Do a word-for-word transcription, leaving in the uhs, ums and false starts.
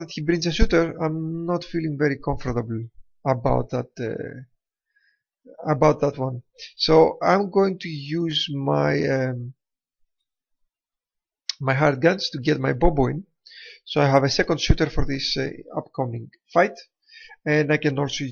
that he brings a shooter, I'm not feeling very comfortable about that uh, about that one. So I'm going to use my um, my hard guns to get my Bobo in. So I have a second shooter for this uh, upcoming fight, and I can also